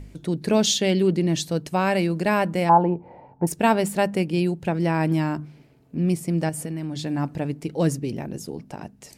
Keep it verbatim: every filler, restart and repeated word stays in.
Tu troše, ljudi nešto otvaraju, grade, ali bez prave strategije i upravljanja mislim da se ne može napraviti ozbiljan rezultat.